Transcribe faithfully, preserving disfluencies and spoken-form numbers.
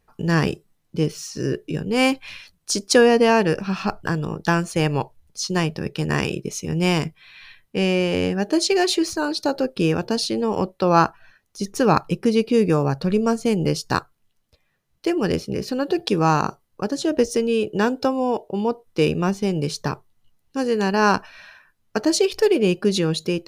ないですよね。父親である母、あの、男性もしないといけないですよね。えー、私が出産したとき、私の夫は、実は育児休業は取りませんでした。でもですね、その時は、私は別に何とも思っていませんでした。なぜなら、私一人で育児をしてい